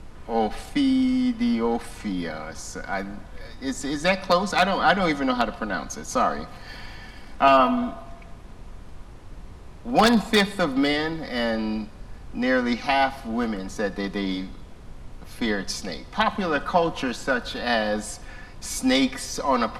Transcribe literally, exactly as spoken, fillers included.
Ophidiophilus. I, is is that close? I don't I don't even know how to pronounce it. Sorry. Um, one fifth of men and nearly half women said that they feared snake. Popular culture such as snakes on a